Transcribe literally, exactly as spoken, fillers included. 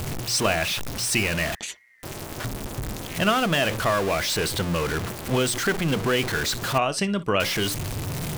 slash C N X. An automatic car wash system motor was tripping the breakers, causing the brushes